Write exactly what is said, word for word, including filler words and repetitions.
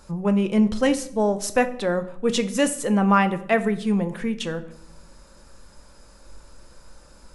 when the implacable specter, which exists in the mind of every human creature,